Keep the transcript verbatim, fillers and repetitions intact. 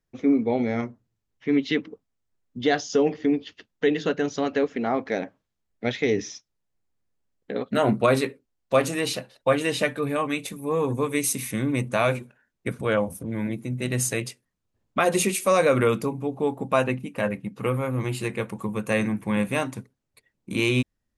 Um filme bom mesmo. Filme tipo de ação, que filme que tipo, prende sua atenção até o final, cara. Eu acho que é esse. Eu- Não, pode, pode deixar, pode deixar que eu realmente vou, vou ver esse filme e tal. Porque, pô, é um filme muito interessante. Mas deixa eu te falar, Gabriel, eu tô um pouco ocupado aqui, cara, que provavelmente daqui a pouco eu vou estar indo pra um evento.